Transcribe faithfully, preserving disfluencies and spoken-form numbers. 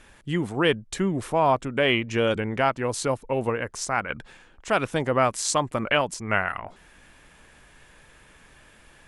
You've rid too far today, Judd, and got yourself overexcited. Try to think about something else now.